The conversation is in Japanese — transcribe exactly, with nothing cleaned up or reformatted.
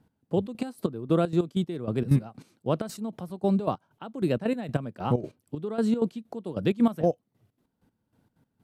ポッドキャストでウドラジを聞いているわけですが、うん、私のパソコンではアプリが足りないためかウドラジを聞くことができません。